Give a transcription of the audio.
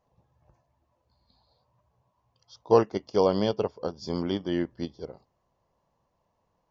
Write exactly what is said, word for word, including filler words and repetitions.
сколько километров от земли до юпитера